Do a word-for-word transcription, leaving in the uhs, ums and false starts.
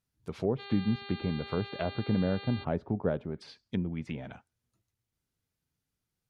The four students became the first African American high school graduates in Louisiana.